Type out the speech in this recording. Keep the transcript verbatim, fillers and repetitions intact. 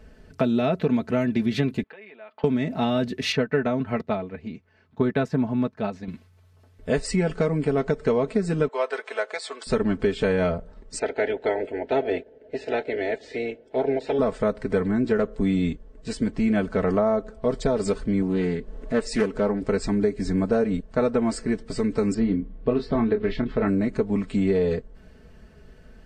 कल्लात और मकरान डिवीजन के कई इलाकों में आज शटर डाउन हड़ताल रही। कोयटा से मोहम्मद काजिम। एफ सी एहलकारों की हलाकत का वाक़या जिला ग्वादर के इलाके सुंडसर में पेश आया। सरकारी हुक्काम के मुताबिक इस इलाके में एफ सी और मुसल्लह अफराद के दरमियान झड़प हुई, जिसमें तीन एहलकार हलाक और चार जख्मी हुए। एफ सी एहलकारों पर इस हमले की जिम्मेदारी कलअदम अस्करियत पसंद तंजीम बलूचिस्तान लिबरेशन फ्रंट ने कबूल की है।